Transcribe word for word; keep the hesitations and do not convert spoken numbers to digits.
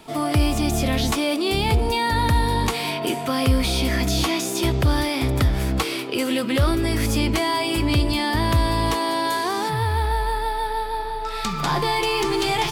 Увидеть рождение дня и поющих от счастья поэтов, и влюбленных в тебя и меня. Подари мне